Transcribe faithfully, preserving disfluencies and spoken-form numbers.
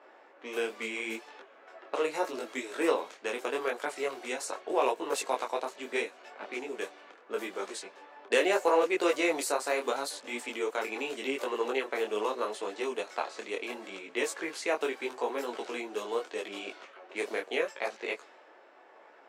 lebih terlihat lebih real daripada Minecraft yang biasa. Walaupun masih kotak-kotak juga ya, tapi ini udah lebih bagus sih. Dan ya kurang lebih itu aja yang bisa saya bahas di video kali ini. Jadi teman-teman yang pengen download langsung aja udah tak sediain di deskripsi atau di pin komen untuk link download dari Geekmap-nya R T X